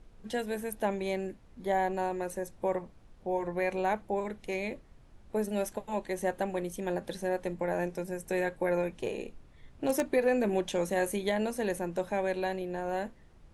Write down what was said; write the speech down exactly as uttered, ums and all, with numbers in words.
Muchas veces también ya nada más es por, por verla porque pues no es como que sea tan buenísima la tercera temporada, entonces estoy de acuerdo en que no se pierden de mucho, o sea, si ya no se les antoja verla ni nada,